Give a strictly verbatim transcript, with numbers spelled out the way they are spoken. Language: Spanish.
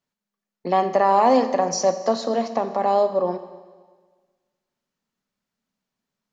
La entrada del transepto sur está amparado por un